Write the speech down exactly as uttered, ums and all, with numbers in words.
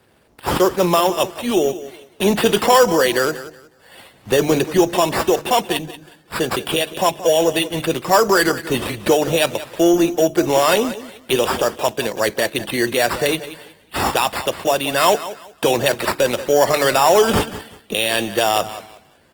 a certain amount of fuel into the carburetor. Then when the fuel pump's still pumping, since it can't pump all of it into the carburetor because you don't have a fully open line, it'll start pumping it right back into your gas tank. Stops the flooding out. Don't have to spend the four hundred dollars. And uh,